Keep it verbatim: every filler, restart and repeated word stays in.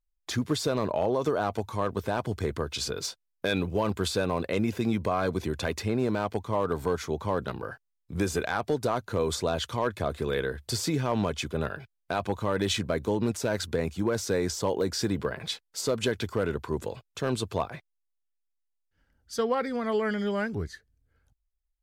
two percent on all other Apple Card with Apple Pay purchases, and one percent on anything you buy with your titanium Apple Card or virtual card number. Visit apple.co slash card calculator to see how much you can earn. Apple Card issued by Goldman Sachs Bank U S A, Salt Lake City branch. Subject to credit approval. Terms apply. So why do you want to learn a new language?